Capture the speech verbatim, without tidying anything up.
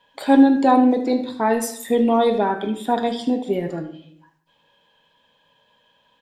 können dann mit dem Preis für Neuwagen verrechnet werden.